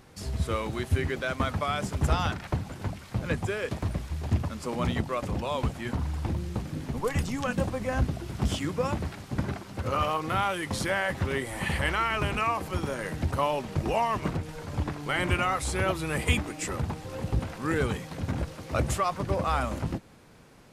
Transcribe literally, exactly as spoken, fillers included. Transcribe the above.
So we figured that might buy us some time. And it did. Until one of you brought the law with you. And where did you end up again? Cuba? Oh, not exactly. An island off of there, called Warma. Landed ourselves in a heap of trouble. Really? A tropical island?